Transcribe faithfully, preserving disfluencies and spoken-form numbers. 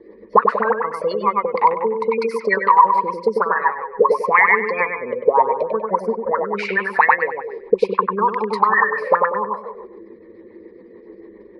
Some as he had been able to distill out of his desire was sadly dampened by the ever-present premonition of failure, which he could not entirely throw off.